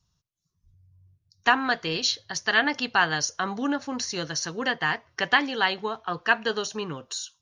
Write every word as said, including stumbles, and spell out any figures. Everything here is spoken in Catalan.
Tanmateix, estaran equipades amb una funció de seguretat que talli l'aigua al cap de dos minuts.